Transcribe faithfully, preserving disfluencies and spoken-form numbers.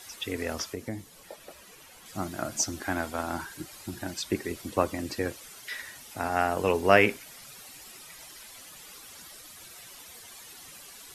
It's a J B L speaker. Oh no, it's some kind of uh, some kind of speaker you can plug into. Uh, a little light.